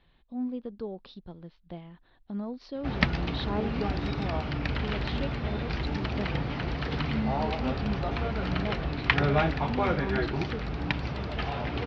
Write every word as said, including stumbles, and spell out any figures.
Only the doorkeeper lived there, an old soldier named Charlie Boisvert, who had strict orders to be vigilant. He would not never